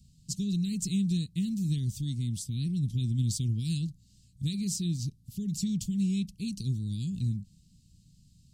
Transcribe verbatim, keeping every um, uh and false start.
The Golden Knights aim to end their three-game slide when they play the Minnesota Wild. Vegas is forty-two twenty-eight eight overall, and